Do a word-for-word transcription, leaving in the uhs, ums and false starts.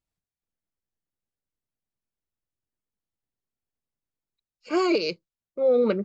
ใช่งงเหมือน